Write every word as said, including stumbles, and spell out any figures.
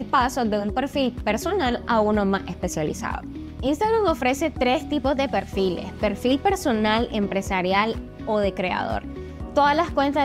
paso de un perfil personal a uno más especializado. Instagram ofrece tres tipos de perfiles: perfil personal, empresarial o de creador. Todas las cuentas